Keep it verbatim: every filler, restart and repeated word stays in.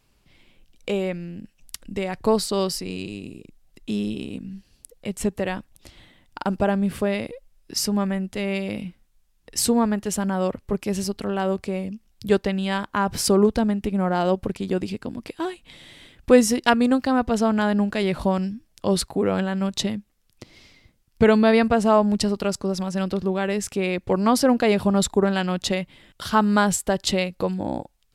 eh, de acosos y, y etcétera, para mí fue sumamente, sumamente sanador, porque ese es otro lado que yo tenía absolutamente ignorado, porque yo dije como que, ay, pues a mí nunca me ha pasado nada en un callejón oscuro en la noche, pero me habían pasado muchas otras cosas más en otros lugares que por no ser un callejón oscuro en la noche jamás taché como